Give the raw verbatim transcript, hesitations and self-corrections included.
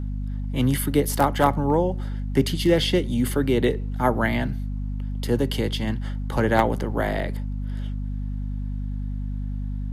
and you forget stop, drop, and roll, they teach you that shit, you forget it. I ran to the kitchen, put it out with a rag.